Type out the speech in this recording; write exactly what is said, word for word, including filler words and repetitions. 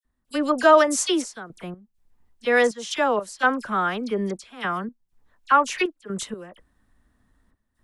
We will go and see something. There is a show of some kind in the town. I'll treat them to it.